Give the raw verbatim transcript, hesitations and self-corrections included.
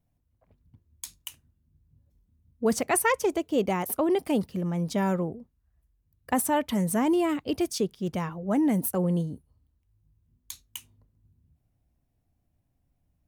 Wace ƙasa ce take da tsaunukan Kilimanjaro? Ƙasar Tanzania ita ce ke da wannan tsauni.